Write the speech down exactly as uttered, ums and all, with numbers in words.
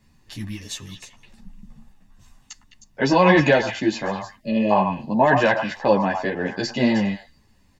Q B this week? There's a lot of good guys to choose from. Um, Lamar Jackson's probably my favorite. This game,